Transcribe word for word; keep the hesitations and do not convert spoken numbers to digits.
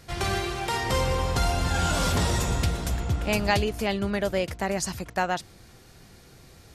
En Galicia, el número de hectáreas afectadas